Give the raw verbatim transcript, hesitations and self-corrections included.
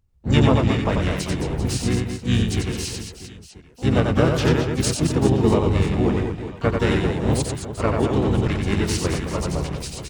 Не могли понять его мысли и интересы. Иногда Джек испытывал головные боли, когда его мозг работал на пределе своих возможностей.